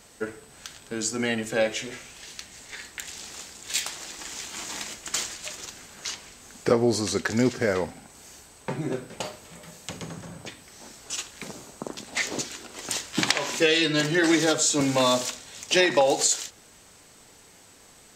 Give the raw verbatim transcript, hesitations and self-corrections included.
There's the manufacturer. Doubles as a canoe paddle. Okay, and then here we have some uh, J-bolts.